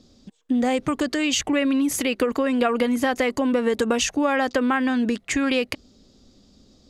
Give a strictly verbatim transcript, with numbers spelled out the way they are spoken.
Ndaj për këtë ish kryeministri kërkoi nga Organizata e Kombeve të Bashkuara të marrë në mbikëqyrje